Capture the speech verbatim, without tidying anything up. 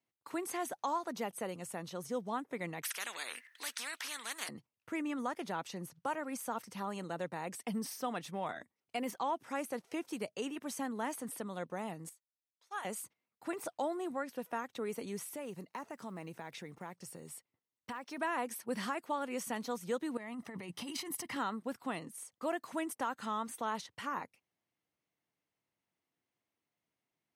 Quince has all the jet-setting essentials you'll want for your next getaway, like European linen, premium luggage options, buttery soft Italian leather bags, and so much more. And is all priced at fifty to eighty percent less than similar brands. Plus, Quince only works with factories that use safe and ethical manufacturing practices. Pack your bags with high-quality essentials you'll be wearing for vacations to come with Quince. Go to quince dot com slash pack